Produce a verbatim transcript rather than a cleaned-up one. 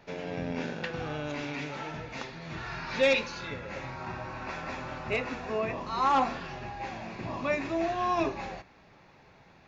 Gente, esse foi... Ah, mais um!